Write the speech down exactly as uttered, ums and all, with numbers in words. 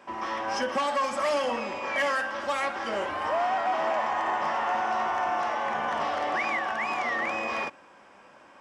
Chicago's own Eric Clapton.